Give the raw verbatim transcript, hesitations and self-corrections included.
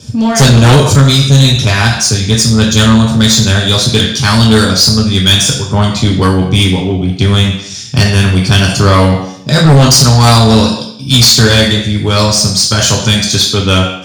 More it's a note from Ethan and Kat, so you get some of the general information there. You also get a calendar of some of the events that we're going to, where we'll be, what we'll be doing, and then we kind of throw every once in a while a little Easter egg, if you will, some special things just for the